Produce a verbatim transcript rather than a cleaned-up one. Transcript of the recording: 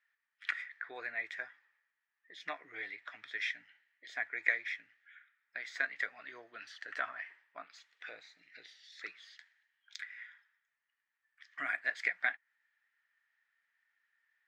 coordinator. It's not really composition, it's aggregation. They certainly don't want the organs to die once the person has ceased. Right, let's get back.